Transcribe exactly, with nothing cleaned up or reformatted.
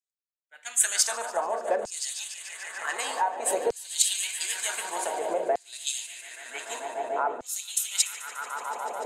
प्रथम सेमेस्टर में प्रमोट कर दिया जाएगा, भले ही आपकी सेकंड सेमेस्टर में एक या फिर दो सब्जेक्ट में बैक लगी है, लेकिन आप